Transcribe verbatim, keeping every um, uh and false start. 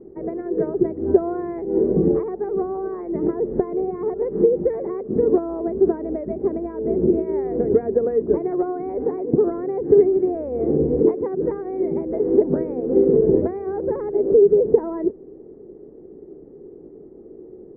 I've been on Girls Next Door. I have a role on House Bunny. I have a featured extra role, which is on a movie coming out this year. Congratulations. And a role inside Piranha three D. It comes out in, in the spring. But I also have a T V show on